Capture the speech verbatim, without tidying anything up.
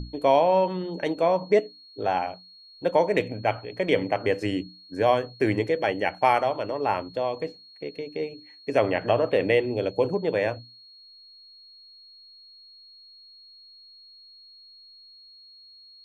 có anh có biết là nó có cái điểm đặc cái điểm đặc biệt gì do từ những cái bài nhạc khoa đó mà nó làm cho cái cái cái cái cái dòng nhạc đó nó trở nên người là cuốn hút như vậy không?